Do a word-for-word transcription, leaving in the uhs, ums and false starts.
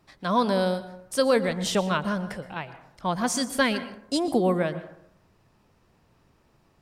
然后呢，这位仁兄啊，他很可爱，哦，他是在英国人